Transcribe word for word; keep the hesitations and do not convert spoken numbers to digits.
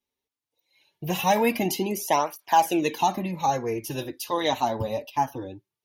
The highway continues south, passing the Kakadu Highway to the Victoria Highway at Katherine.